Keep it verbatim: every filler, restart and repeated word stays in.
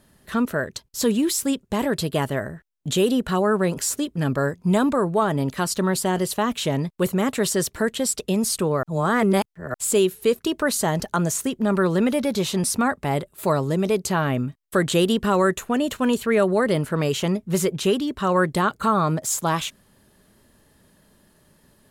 comfort, so you sleep better together. J D Power ranks Sleep Number number one in customer satisfaction with mattresses purchased in-store. One. Save fifty percent on the Sleep Number Limited Edition Smart Bed for a limited time. For J D Power twenty twenty-three award information, visit j d power dot com slash